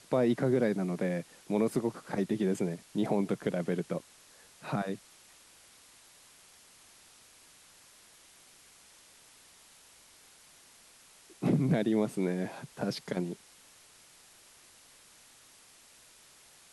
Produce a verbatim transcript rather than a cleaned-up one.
パー以下ぐらいなので、ものすごく快適ですね。日本と比べると。はい。なりますね。確かに。